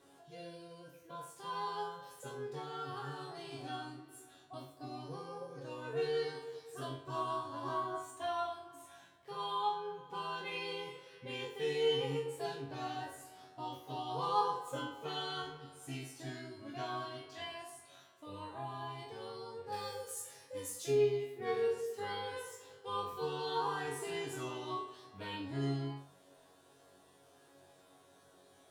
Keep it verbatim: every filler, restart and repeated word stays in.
Youth must have some dalliance of gold or roof, some pastimes, company, methinks, and best of thoughts and fancies to digest. For idleness is chief mistress of vices all, then who